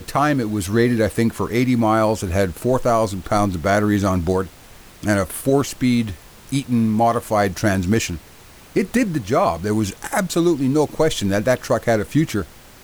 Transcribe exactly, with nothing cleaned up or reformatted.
time it was rated, I think, for eighty miles. It had four thousand pounds of batteries on board and a four-speed Eaton modified transmission. It did the job. There was absolutely no question that that truck had a future.